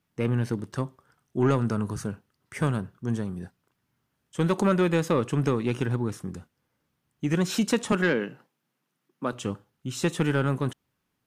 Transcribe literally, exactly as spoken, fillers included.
내면에서부터 올라온다는 것을 표현한 문장입니다. 존더 코만도에 대해서 좀 더 얘기를 해보겠습니다. 이들은 시체 처리를 맞죠. 이 시체 처리라는 건